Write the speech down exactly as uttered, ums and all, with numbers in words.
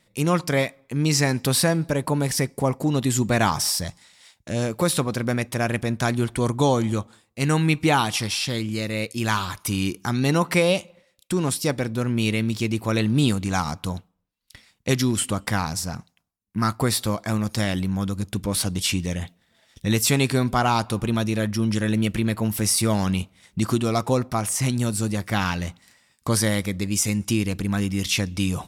Inoltre mi sento sempre come se qualcuno ti superasse. Eh, questo potrebbe mettere a repentaglio il tuo orgoglio e non mi piace scegliere i lati, a meno che tu non stia per dormire e mi chiedi qual è il mio di lato. È giusto a casa, ma questo è un hotel in modo che tu possa decidere. Le lezioni che ho imparato prima di raggiungere le mie prime confessioni, di cui do la colpa al segno zodiacale. Cos'è che devi sentire prima di dirci addio?